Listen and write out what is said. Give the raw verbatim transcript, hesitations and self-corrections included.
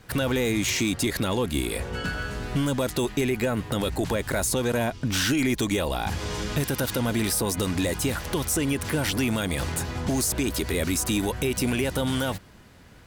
Вдохновляющие технологии на борту элегантного купе-кроссовера Geely Tugela. Этот автомобиль создан для тех, кто ценит каждый момент. Успейте приобрести его этим летом на